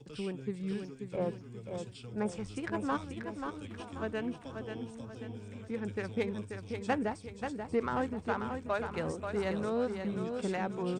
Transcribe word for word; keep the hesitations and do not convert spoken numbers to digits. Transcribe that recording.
to interview men kan sikkert meget, sikkert meget, hvordan, hvordan, hvordan, vi håndterer penge, håndterer penge. Hvem da? Hvem da? Det er meget ikke det samme boldgade. Det er noget, vi kan lære både